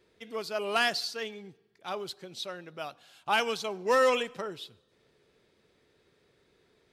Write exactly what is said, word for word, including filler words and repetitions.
It was the last thing I was concerned about. I was a worldly person.